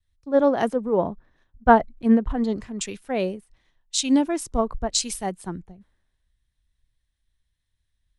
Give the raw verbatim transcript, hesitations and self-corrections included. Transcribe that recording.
little as a rule, but, in the pungent country phrase, she never spoke but she said something.